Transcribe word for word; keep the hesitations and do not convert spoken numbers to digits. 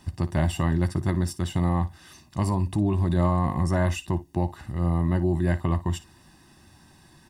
futtatása, illetve természetesen a, azon túl, hogy a, az árstoppok megóvják a lakost.